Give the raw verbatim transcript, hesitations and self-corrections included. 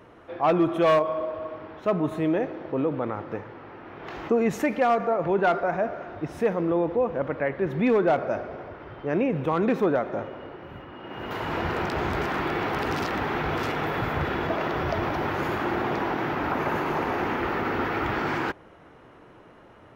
आलू चॉप सब उसी में वो लोग बनाते हैं। तो इससे क्या होता हो जाता है, इससे हम लोगों को हेपेटाइटिस बी हो जाता है, यानी जॉन्डिस हो जाता है।